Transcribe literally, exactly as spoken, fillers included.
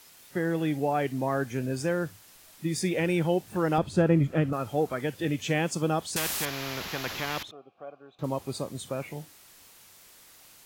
fairly wide margin. Is there, do you see any hope for an upset? Any, not hope, I guess, any chance of an upset? Can, can the Caps or the Predators come up with something special?